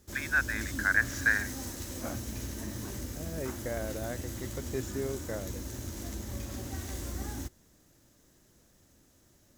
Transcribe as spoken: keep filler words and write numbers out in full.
A vida dele, cara, é sério. Ai, caraca, o que aconteceu, cara?